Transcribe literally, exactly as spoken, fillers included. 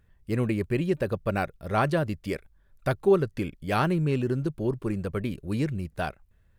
என்னுடைய பெரிய தகப்பனார் இராஜாதித்யர் தக்கோலத்தில் யானை மேலிருந்து போர் புரிந்தபடி உயிர் நீத்தார்.